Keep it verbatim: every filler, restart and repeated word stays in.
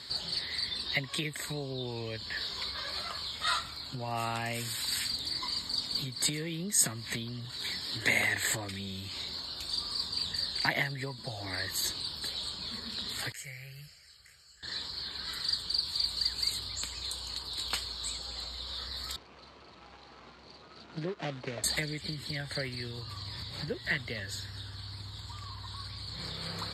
and give food. Why you doing something bad for me? I am your boss. Okay? Look at this. Everything here for you. Look at this.